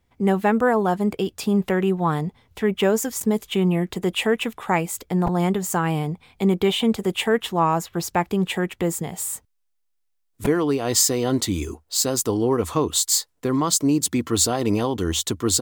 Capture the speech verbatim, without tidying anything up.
November eleventh, eighteen thirty-one, through Joseph Smith Junior to the Church of Christ in the Land of Zion, in addition to the church laws respecting church business. Verily I say unto you, says the Lord of hosts, there must needs be presiding elders to preside